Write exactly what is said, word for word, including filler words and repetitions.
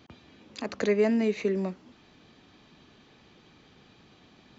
откровенные фильмы